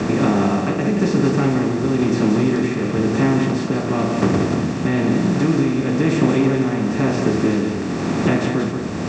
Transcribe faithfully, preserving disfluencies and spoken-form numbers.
Uh, I think this is the time where we really need some leadership, where the town should step up and do the additional eight or nine tests that the expert